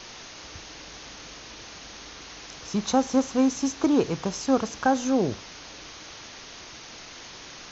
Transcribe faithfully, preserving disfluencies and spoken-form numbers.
Сейчас я своей сестре это все расскажу.